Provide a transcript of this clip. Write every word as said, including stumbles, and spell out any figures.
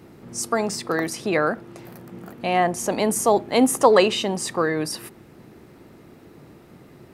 spring screws here and some install installation screws